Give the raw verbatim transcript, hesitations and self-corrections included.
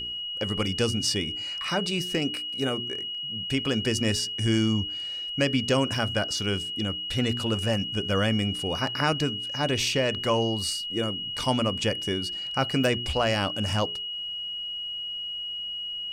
everybody doesn't see. How do you think, you know, people in business who maybe don't have that sort of, you know, pinnacle event that they're aiming for, how, how do how do shared goals, you know, common objectives, how can they play out and help